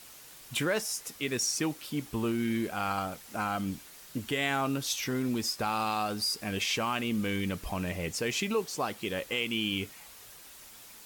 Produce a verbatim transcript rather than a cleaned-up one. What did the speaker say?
dressed in a silky blue uh, um, gown strewn with stars and a shiny moon upon her head. So she looks like, you know, any